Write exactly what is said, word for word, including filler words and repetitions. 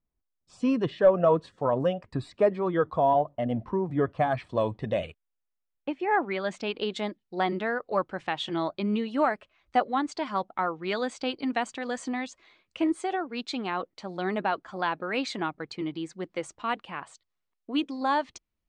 See the show notes for a link to schedule your call and improve your cash flow today. If you're a real estate agent, lender, or professional in New York that wants to help our real estate investor listeners, consider reaching out to learn about collaboration opportunities with this podcast. We'd love to